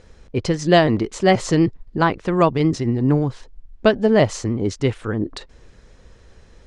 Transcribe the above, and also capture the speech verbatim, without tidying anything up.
It has learned its lesson, like the robins in the north, but the lesson is different.